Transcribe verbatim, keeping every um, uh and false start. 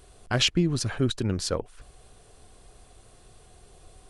Ashby was a host in himself.